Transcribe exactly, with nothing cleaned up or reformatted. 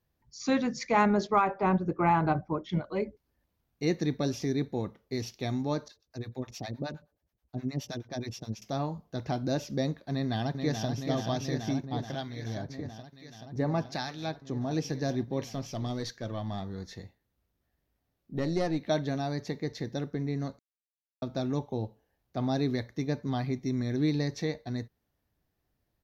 Suited scammers right down to the ground, unfortunately. A triple C report A સ્કેમવોચ report cyber અન્ય સરકારી સંસ્થાઓ તથા દસ બેંક અને નાણાકીય સંસ્થાઓ પાસેથી આંકડા મેળવ્યા છે, જેમાં ચાર લાખ ચુમ્માલીસ હજાર રિપોર્ટ્સનો સમાવેશ કરવામાં આવ્યો છે. ડેલિયા રિકાર્ડ જણાવે છે કે છેતરપિંડીનો આવતા લોકો તમારી વ્યક્તિગત માહિતી મેળવી લે છે અને